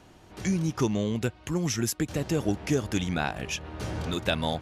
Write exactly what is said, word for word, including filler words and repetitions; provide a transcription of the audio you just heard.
unique au monde, plonge le spectateur au cœur de l'image, notamment